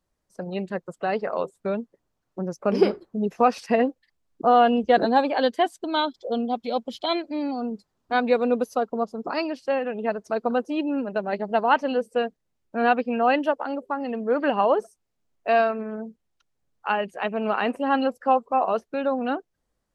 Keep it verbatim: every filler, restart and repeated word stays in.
dann jeden Tag das Gleiche ausführen. Und das konnte ich mir nicht vorstellen. Und ja, dann habe ich alle Tests gemacht und habe die auch bestanden. Und dann haben die aber nur bis zwei Komma fünf eingestellt und ich hatte zwei Komma sieben und dann war ich auf der Warteliste. Und dann habe ich einen neuen Job angefangen in einem Möbelhaus, ähm, als einfach nur Einzelhandelskauffrau, Ausbildung, ne?